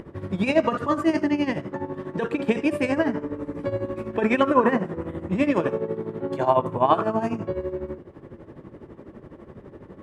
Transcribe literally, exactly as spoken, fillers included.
ये बचपन से इतने हैं, जबकि खेती सेम है पर ये लंबे हो रहे हैं, ये नहीं हो रहे। क्या बात है भाई।